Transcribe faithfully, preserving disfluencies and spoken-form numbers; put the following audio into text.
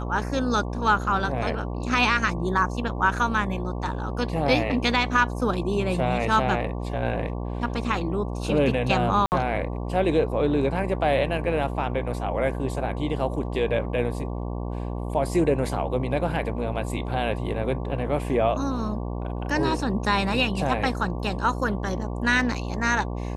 แบบว่าขึ้นรถทัวร์เขาแล้วใช่ก็แบบให้อาหารยีราฟที่แบบว่าเข้ามาในรถแต่แล้วก็ใช่เอ้ยมันก็ได้ภาพสวยดีอะไรอย่างใช่งี้ชอบใช่แบบใช่ชอบไปถ่ายรูปชิก็ลติดเลยแนะแกมอ้อนำใช่ใช่หรือหรือกระทั่งจะไปไอ้นั่นก็ได้นะฟาร์มไดโนเสาร์ก็ได้คือสถานที่ที่เขาขุดเจอไดไดโนเสาร์ฟอสซิลไดโนเสาร์ก็มีนั่นก็ห่างจากเมืองมาสี่ห้านาทีนะก็อันนั้นก็เฟี้ยวเออก็เออน่าสนใจนะอย่างเงี้ยใช่ ถ้าไปขอนแก่นก็ควรไปแบบหน้าไหนอะหน้าแบบ